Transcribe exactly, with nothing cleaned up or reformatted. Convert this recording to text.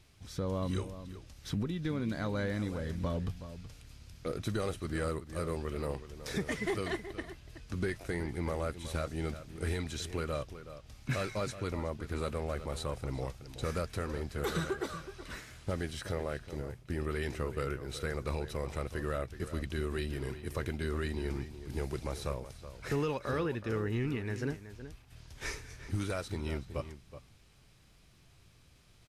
So, um, yo, yo. so what are you doing in L A anyway, bub? Uh, to be honest with you, I don't, I don't really know. the, the big thing in my life just happened, you know, him just split up. I, I split him up because I don't like myself anymore. So that turned me into, I mean, just kind of like, you know, being really introverted and staying up the whole time trying to figure out if we could do a reunion, if I can do a reunion, you know, with myself. It's a little early to do a reunion, isn't it? Who's asking you?